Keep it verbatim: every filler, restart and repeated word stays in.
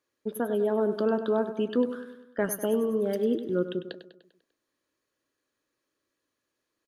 Dantza gehiago antolatuak ditu gaztainari lotuta.